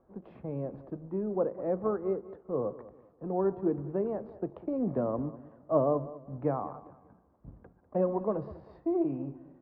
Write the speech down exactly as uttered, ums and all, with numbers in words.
the chance to do whatever it took in order to advance the kingdom of God. And we're going to see